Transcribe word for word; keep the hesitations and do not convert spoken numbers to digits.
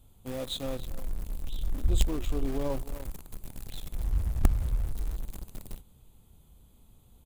the outside. This works really well.